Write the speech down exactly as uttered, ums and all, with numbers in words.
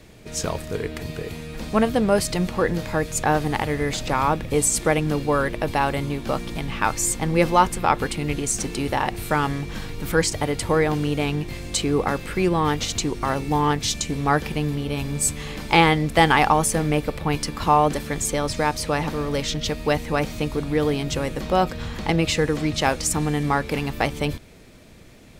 itself that it can be. One of the most important parts of an editor's job is spreading the word about a new book in-house, and we have lots of opportunities to do that, from the first editorial meeting to our pre-launch to our launch to marketing meetings. And then I also make a point to call different sales reps who I have a relationship with who I think would really enjoy the book. I make sure to reach out to someone in marketing if I think